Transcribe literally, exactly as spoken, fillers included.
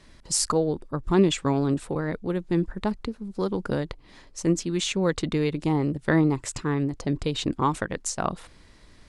To scold or punish Roland for it would have been productive of little good, since he was sure to do it again the very next time the temptation offered itself.